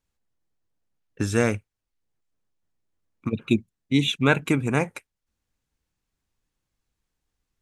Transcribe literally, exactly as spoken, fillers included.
ازاي؟ مركبتيش مركب هناك؟